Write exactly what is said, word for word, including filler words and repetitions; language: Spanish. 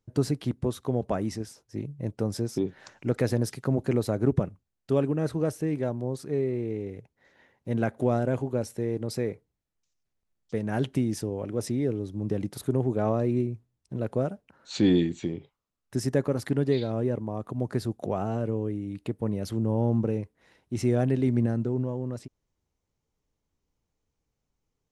tantos equipos como países, ¿sí? Entonces, Sí. lo que hacen es que como que los agrupan. ¿Tú alguna vez jugaste, digamos, eh, en la cuadra jugaste, no sé, penaltis o algo así, o los mundialitos que uno jugaba ahí en la cuadra? Sí, sí. ¿Tú sí te acuerdas que uno llegaba y armaba como que su cuadro y que ponía su nombre y se iban eliminando uno a uno así?